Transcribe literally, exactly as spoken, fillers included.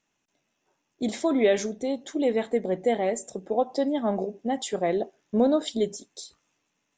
Il faut lui ajouter tous les vertébrés terrestres pour obtenir un groupe naturel monophylétique.